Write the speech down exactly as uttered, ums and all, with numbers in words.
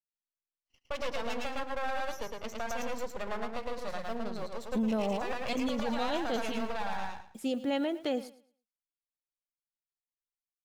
Oye, también están grabados, está siendo supremamente grosera con nosotros. No, en ningún momento. Sim- simplemente